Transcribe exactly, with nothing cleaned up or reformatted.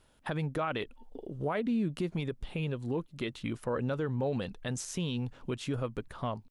Having got it, why do you give me the pain of looking at you for another moment and seeing what you have become?